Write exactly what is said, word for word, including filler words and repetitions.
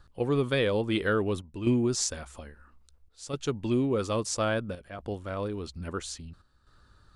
Over the vale the air was blue as sapphire, such a blue as outside that Apple Valley was never seen.